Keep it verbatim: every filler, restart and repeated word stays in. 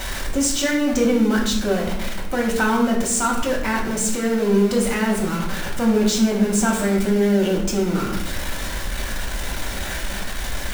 This journey did him much good, for he found that the softer atmosphere relieved his asthma, from which he had been suffering for nearly eighteen months.